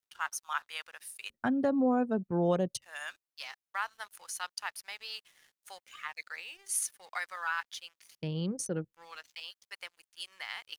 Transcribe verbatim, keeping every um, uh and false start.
types might be able to fit under more of a broader term. Yeah, rather than for subtypes, maybe for categories, for overarching themes, sort of broader themes, but then within that, it